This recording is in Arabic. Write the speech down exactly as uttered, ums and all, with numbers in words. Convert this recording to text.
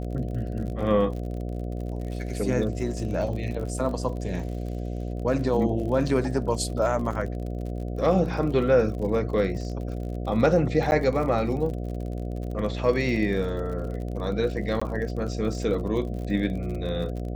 اه مش فاكر فيها كان ديتيلز اللي قوي يعني، بس انا بسطت يعني. والدي ووالدي والدتي اتبسطوا، ده اهم حاجه. اه الحمد لله والله كويس. عامة في حاجة بقى معلومة، أنا أصحابي آه، كان عندنا في الجامعة حاجة اسمها سيمستر أبرود، دي بن آه،